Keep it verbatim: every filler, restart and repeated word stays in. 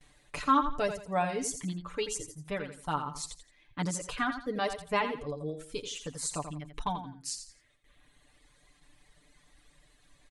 Carp both grows and increases very fast, and is accounted the most valuable of all fish for the stocking of ponds.